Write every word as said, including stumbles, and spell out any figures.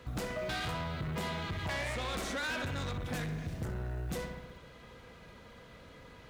So I tried another peck.